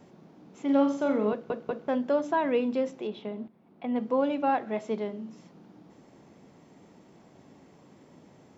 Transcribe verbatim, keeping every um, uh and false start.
Siloso Road, Sentosa Ranger Station, and the Boulevard Residence.